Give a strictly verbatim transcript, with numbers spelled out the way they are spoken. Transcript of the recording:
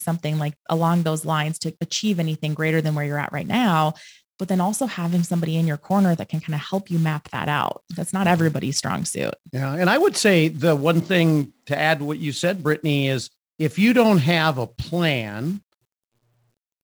something like along those lines to achieve anything greater than where you're at right now. But then also having somebody in your corner that can kind of help you map that out. That's not everybody's strong suit. Yeah. And I would say the one thing to add to what you said, Brittany, is if you don't have a plan,